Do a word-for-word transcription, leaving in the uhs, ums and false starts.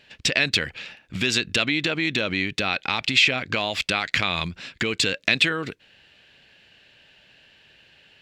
To enter, visit w w w dot optishot golf dot com. Go to Enter.